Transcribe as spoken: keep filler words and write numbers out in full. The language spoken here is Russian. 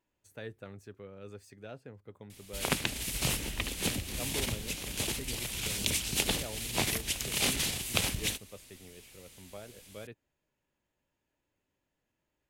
стать там, типа, завсегдатаем в каком-то баре. Там был момент, последний вечер, я, у меня был интересно последний вечер в этом баре. баре.